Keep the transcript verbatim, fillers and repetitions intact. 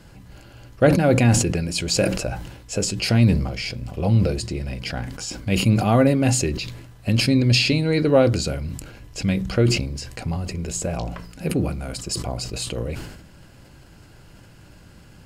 Retinoic acid and its receptor sets a train in motion along those D N A tracks, making R N A message entering the machinery of the ribosome to make proteins commanding the cell. Everyone knows this part of the story.